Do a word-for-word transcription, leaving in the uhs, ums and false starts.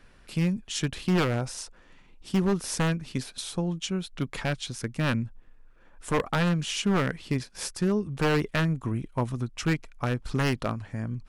king should hear us, he will send his soldiers to catch us again, for I am sure he is still very angry over the trick I played on him.